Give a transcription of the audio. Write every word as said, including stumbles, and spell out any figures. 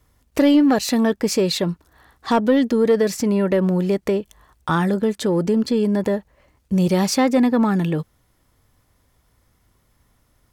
ഇത്രയും വർഷങ്ങൾക്ക് ശേഷം ഹബിൾ ദൂരദർശിനിയുടെ മൂല്യത്തെ ആളുകൾ ചോദ്യം ചെയ്യുന്നത് നിരാശാജനകമാണല്ലോ.